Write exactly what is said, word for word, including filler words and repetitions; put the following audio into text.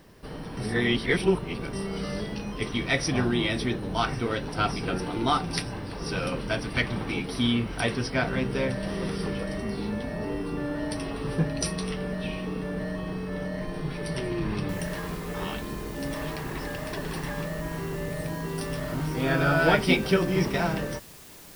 Very careful, because if you exit and re-enter, the locked door at the top becomes unlocked. So that's effectively a key I just got right there. And uh, I can't kill these guys.